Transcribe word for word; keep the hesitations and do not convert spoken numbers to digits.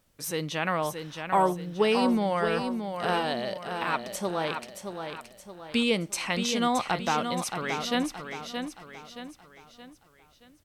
in general, in general are in way general, more, way more uh, uh, apt to like apt to like to like be intentional, be intentional about inspiration. About inspiration.